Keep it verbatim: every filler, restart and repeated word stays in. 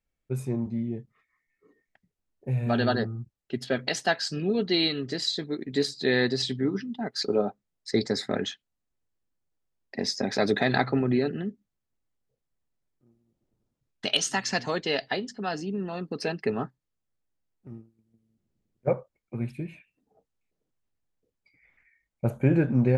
bisschen die, Warte, warte. ähm, Gibt's beim S-DAX nur den Distribu Dis äh, Distribution DAX oder sehe ich das falsch? S-DAX, also keinen akkumulierenden? Der S-DAX hat heute eins Komma neunundsiebzig Prozent gemacht. ja, richtig. Was bildet denn der